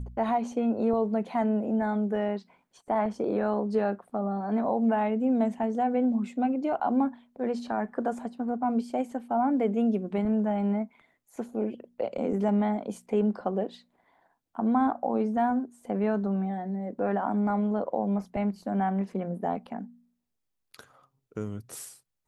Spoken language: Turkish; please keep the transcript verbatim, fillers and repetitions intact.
İşte her şeyin iyi olduğuna kendini inandır. İşte her şey iyi olacak falan. Hani o verdiğim mesajlar benim hoşuma gidiyor ama böyle şarkıda saçma sapan bir şeyse falan dediğin gibi benim de hani sıfır e, izleme isteğim kalır. Ama o yüzden seviyordum yani. Böyle anlamlı olması benim için önemli film izlerken. Evet.